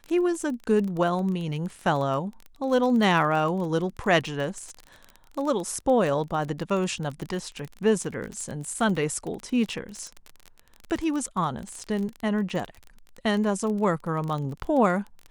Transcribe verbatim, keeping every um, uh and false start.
He was a good, well-meaning fellow, a little narrow, a little prejudiced, a little spoiled by the devotion of the district visitors and Sunday school teachers. But he was honest and energetic, and as a worker among the poor,